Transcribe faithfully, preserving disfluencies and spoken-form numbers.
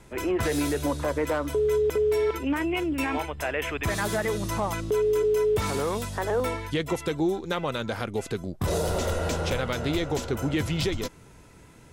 این زمینه معتقدم من نمیدونم ما مطلع شدیم به نظر اونها. هلو هلو یک گفتگو نمانند هر گفتگو، شنونده گفتگوی ویژه